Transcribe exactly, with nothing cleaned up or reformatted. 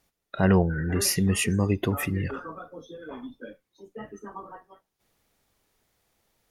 Allons, laissez Monsieur Mariton finir